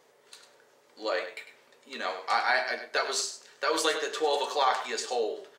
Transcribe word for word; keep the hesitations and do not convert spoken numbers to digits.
like, you know, I, I that was that was like the twelve o'clockiest hold